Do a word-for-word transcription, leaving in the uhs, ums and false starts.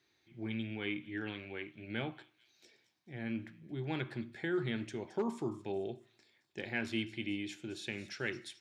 weaning weight, yearling weight, and milk. And we want to compare him to a Hereford bull that has E P Ds for the same traits.